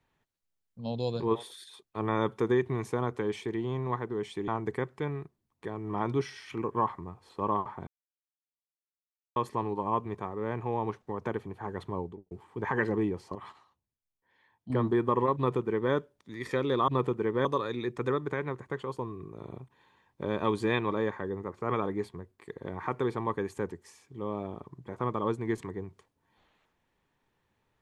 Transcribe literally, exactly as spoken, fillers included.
الموضوع ده؟ بص انا ابتديت من سنة عشرين واحد وعشرين عند كابتن، كان ما عندوش رحمة الصراحة. اصلا وضع عظمي تعبان، هو مش معترف ان في حاجة اسمها غضروف، ودي حاجة غبية الصراحة. كان مم. بيدربنا تدريبات يخلي العضلة تدريبات، التدريبات بتاعتنا ما بتحتاجش اصلا آه، آه، اوزان ولا اي حاجة، انت بتعتمد على جسمك. آه، حتى بيسموها كاليستاتكس، اللي هو بتعتمد على وزن جسمك انت.